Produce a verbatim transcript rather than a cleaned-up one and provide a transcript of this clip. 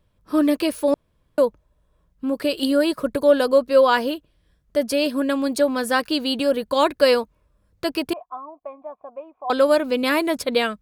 हुन खे फ़ोनु कयो। मूंखे इहो ई खुटिको लॻो पियो आहे त जे हुन मुंहिंजो मज़ाक़ी विडीयो रिकार्ड कयो, त किथे आउं पंहिंजा सभई फॉलोवर विञाए न छॾियां।